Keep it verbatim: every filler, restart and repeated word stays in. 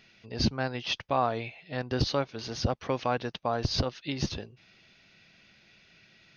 is managed by and the services are provided by Southeastern.